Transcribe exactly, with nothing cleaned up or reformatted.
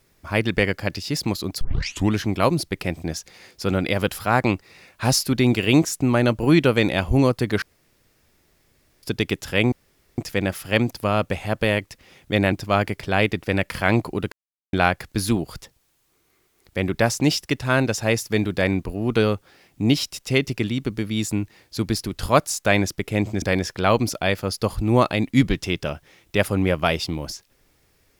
Heidelberger Katechismus und zum katholischen Glaubensbekenntnis, sondern er wird fragen, hast du den geringsten meiner Brüder, wenn er hungerte, gestürtete, getränkt, wenn er fremd war, beherbergt, wenn er war, gekleidet, wenn er krank oder lag, besucht? Wenn du das nicht getan, das heißt, wenn du deinen Bruder nicht tätige Liebe bewiesen, so bist du trotz deines Bekenntnisses, deines Glaubenseifers doch nur ein Übeltäter, der von mir weichen muss.